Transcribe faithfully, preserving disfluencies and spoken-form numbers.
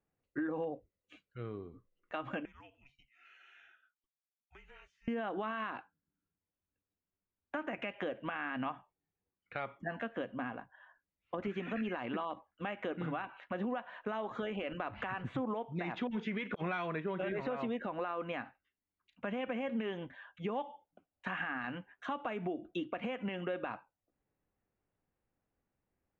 โลก เออ การเมืองในโลกนี้ไม่น่าเชื่อว่าตั้งแต่แกเกิดมาเนาะครับนั้นก็เกิดมาละโอ้จริงๆมันก็มีหลายรอบไม่เกิดเหมือนว่ามันพูดว่าเราเคยเห็นแบบการสู้รบในช่วงชีวิตของเราในช่วงชีวิตในช่วงชีวิตของเราเนี่ยประเทศประเทศหนึ่งยกทหารเข้าไปบุกอีกประเทศหนึ่งโดยแบบ